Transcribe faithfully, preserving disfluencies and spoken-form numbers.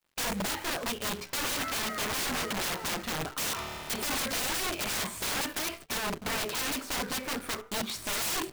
is definitely a twist and a little bit more turned off. It's more daring, it has sound effects, and the mechanics are different from each series,